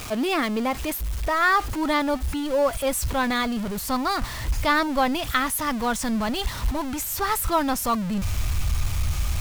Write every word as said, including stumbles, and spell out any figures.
ले हामीलाई त्यस्ता पुरानो पीओएस प्रणालीहरूसँग काम गर्ने आशा गर्छन् भनी म विश्वास गर्न सक्दिनँ।